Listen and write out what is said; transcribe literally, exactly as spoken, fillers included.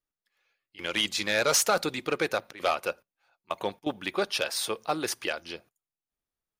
In origine era stato di proprietà privata, ma con pubblico accesso alle spiagge.